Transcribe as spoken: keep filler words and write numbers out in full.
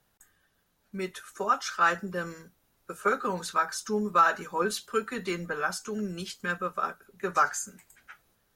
Mit fortschreitendem Bevölkerungswachstum war die Holzbrücke den Belastungen nicht mehr gewachsen.